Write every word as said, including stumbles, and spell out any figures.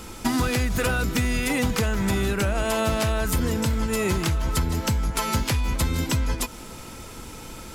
Мы тропинками разными.